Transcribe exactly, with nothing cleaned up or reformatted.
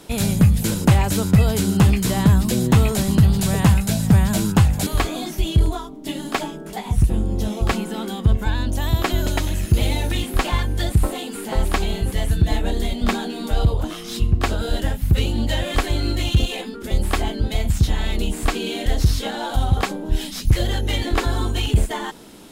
As we're putting them down, pulling them round, round. Then see you walk through that classroom door. He's all over primetime news. Mary's got the same size hands as Marilyn Monroe. She put her fingers in the imprints at Met's Chinese theater show. She could have been a movie star.